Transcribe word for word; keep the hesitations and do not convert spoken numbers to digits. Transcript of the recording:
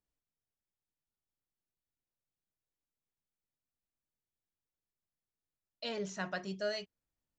El zapatito de